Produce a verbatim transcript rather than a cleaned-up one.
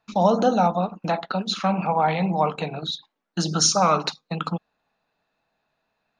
All the lava that comes from Hawaiian volcanoes is basalt in composition.